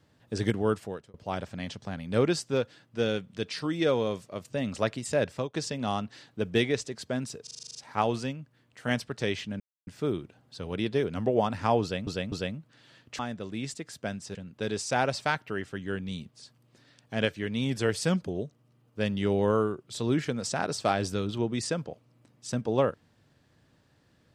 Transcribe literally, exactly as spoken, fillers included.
is a good word for it to apply to financial planning. Notice the the the trio of, of things, like he said, focusing on the biggest expenses: housing, transportation, and food. So what do you do? Number one, housing. housing. Find the least expensive that is satisfactory for your needs. And if your needs are simple, then your solution that satisfies those will be simple, simpler.